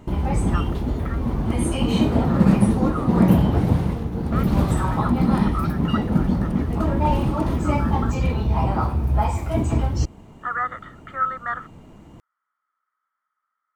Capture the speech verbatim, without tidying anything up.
First stop. The station number is four four eight. Doors are on your left. 코로나십구 확산 방지를 위하여 마스크 착용. I read it. Purely metaphor.